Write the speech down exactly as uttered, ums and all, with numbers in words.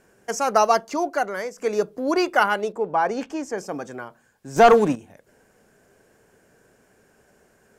ऐसा दावा क्यों करना है, इसके लिए पूरी कहानी को बारीकी से समझना जरूरी है।